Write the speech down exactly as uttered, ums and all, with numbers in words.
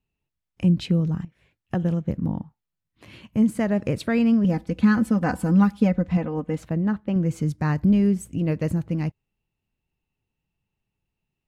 into your life a little bit more. Instead of it's raining, we have to cancel, that's unlucky, I prepared all of this for nothing, this is bad news, you know, there's nothing I